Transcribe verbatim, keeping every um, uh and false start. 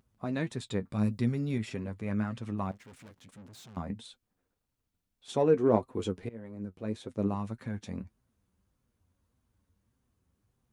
I noticed it by a diminution of the amount of light reflected from the sides. Solid rock was appearing in the place of the lava coating.